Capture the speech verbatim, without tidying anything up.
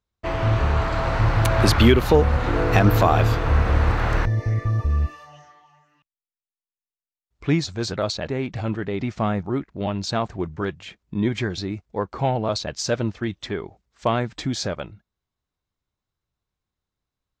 This beautiful M five. Please visit us at eight eighty-five Route one South Woodbridge, New Jersey, or call us at seven three two, five two seven,